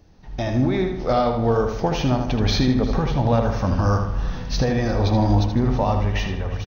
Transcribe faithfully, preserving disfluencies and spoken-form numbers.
And we uh, were fortunate enough to receive a personal letter from her stating that it was one of the most beautiful objects she had ever seen.